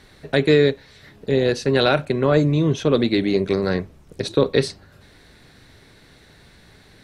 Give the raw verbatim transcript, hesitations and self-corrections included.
Hay que eh, señalar que no hay ni un solo B K B en Cloud nine. Esto es